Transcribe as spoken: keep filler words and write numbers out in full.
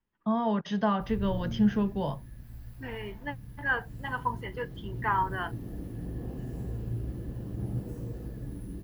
哦，我知道这个，我听说过。对，那那个那个风险就挺高的。